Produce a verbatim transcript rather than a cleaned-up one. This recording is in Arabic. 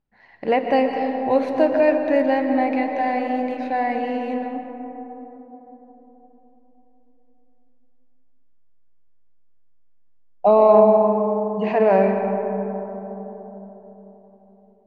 لا بتاعت وافتكرت لما جت عيني في عينه. اه، دي حلوة اوي.